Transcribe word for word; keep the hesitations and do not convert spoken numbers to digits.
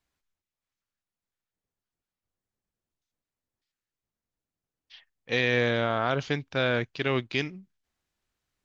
آه، عارف انت كيرة والجن؟